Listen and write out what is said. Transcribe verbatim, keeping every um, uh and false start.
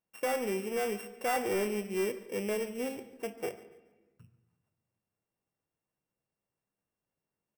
comme les humanistes Cal et Olivier et Melville Poupeau.